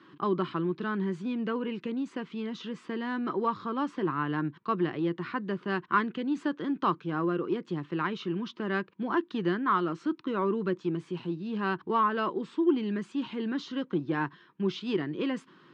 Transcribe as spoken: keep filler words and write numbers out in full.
أوضح المطران هزيم دور الكنيسة في نشر السلام وخلاص العالم قبل أن يتحدث عن كنيسة انطاكيا ورؤيتها في العيش المشترك، مؤكدا على صدق عروبة مسيحييها وعلى أصول المسيح المشرقية، مشيرا إلى